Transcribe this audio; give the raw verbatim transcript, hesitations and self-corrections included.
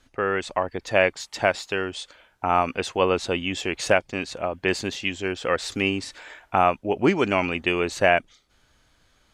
developers, architects, testers, um, as well as uh, user acceptance, uh, business users or S M Es. Uh, what we would normally do is that